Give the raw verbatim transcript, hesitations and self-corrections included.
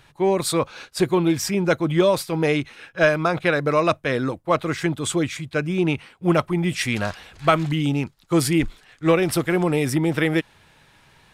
corso. Secondo il sindaco di Ostomey eh, mancherebbero all'appello quattrocento suoi cittadini, una quindicina bambini. Così Lorenzo Cremonesi, mentre invece